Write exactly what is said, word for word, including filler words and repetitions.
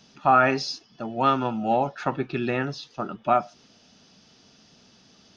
pies the warmer, more tropical lands from above.